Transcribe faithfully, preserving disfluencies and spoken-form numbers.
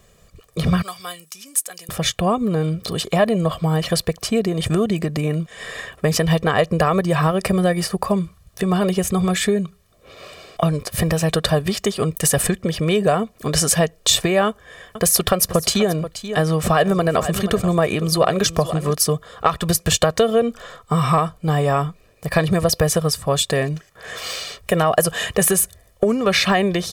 Ich mache nochmal einen Dienst an den Verstorbenen. So, ich ehre den nochmal, ich respektiere den, ich würdige den. Wenn ich dann halt einer alten Dame die Haare kämme, sage ich so, komm, wir machen dich jetzt nochmal schön. Und finde das halt total wichtig und das erfüllt mich mega. Und es ist halt schwer, das zu transportieren. Das zu transportieren. Also vor allem, wenn man dann auf dem Friedhof nur mal eben so angesprochen wird, so, ach, du bist Bestatterin? Aha, naja, da kann ich mir was Besseres vorstellen. Genau, also das ist unwahrscheinlich